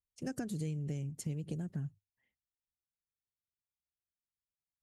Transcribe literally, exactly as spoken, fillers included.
심각한 주제인데 재밌긴 하다.